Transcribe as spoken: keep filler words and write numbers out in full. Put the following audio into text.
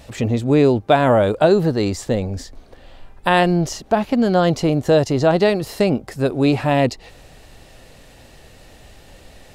his wheeled barrow over these things. And back in the nineteen thirties, I don't think that we had